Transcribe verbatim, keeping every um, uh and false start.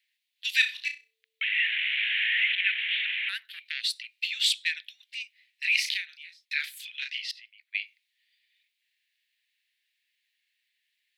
dove potete... In agosto anche i posti più sperduti rischiano di essere affollatissimi qui.